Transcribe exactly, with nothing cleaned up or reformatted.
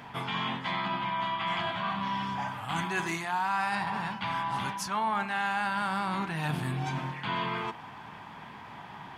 Under the eye of a torn out heaven.